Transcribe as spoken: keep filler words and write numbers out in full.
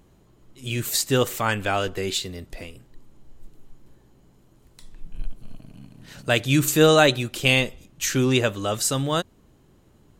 you still find validation in pain. Like, you feel like you can't truly have loved someone